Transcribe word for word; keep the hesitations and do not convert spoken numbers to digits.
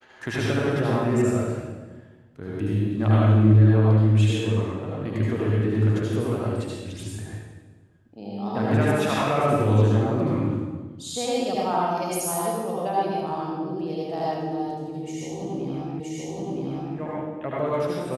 Köşe tarafı camiye zaten. Böyle bir yine albüm levha gibi bir şey var orada. Ekip oraya bir delik açısı olarak geçmişti. Ee, yani biraz çapraz da olacak, anladın mı? Şey yapar, vesaire program yapar, bu bir yere derdiler gibi bir şey olur mu ya? Bir şey olur mu ya? Yok, ya bak çok